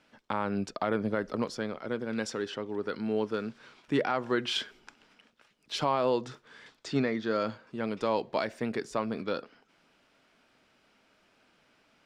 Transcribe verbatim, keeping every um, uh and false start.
And I don't think I, I'm not saying, I don't think I necessarily struggled with it more than the average child, teenager, young adult, but I think it's something that